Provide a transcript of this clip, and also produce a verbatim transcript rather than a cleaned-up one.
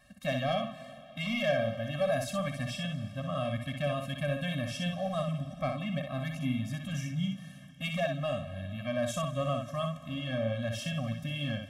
qu'ailleurs. Et euh, ben, les relations avec la Chine, évidemment, avec le, entre le Canada et la Chine, on en a beaucoup parlé, mais avec les États-Unis également. Les relations entre Donald Trump et euh, la Chine ont été euh,